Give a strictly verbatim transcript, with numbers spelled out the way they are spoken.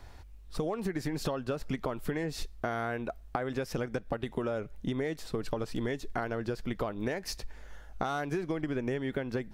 So once it is installed, just click on finish, and I will just select that particular image. So it's called as image, and I will just click on next, and this is going to be the name. You can